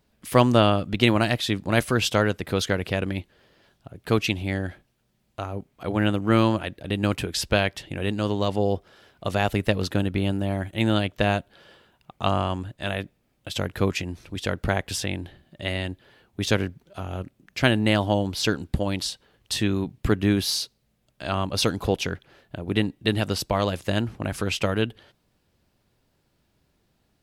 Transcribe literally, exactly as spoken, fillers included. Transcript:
from the beginning, when I actually, when I first started at the Coast Guard Academy, uh, coaching here, uh, I went in the room, I, I didn't know what to expect. You know, I didn't know the level of athlete that was going to be in there, anything like that. Um, and I, I started coaching, we started practicing, and we started uh, trying to nail home certain points to produce um, a certain culture. Uh, we didn't didn't have the spar life then when I first started.